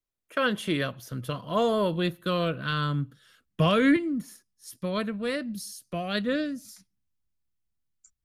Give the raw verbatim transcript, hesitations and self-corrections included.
Try and cheer up some time. Oh, we've got um, bones, spider webs, spiders.